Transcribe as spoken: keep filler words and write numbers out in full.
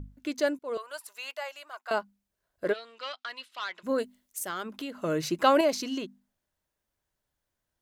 Kitchen पळोवनूच wheat oily म्हाका. रंग आनी फाटभूंय सामकी हळशिकावणी आशिल्ली.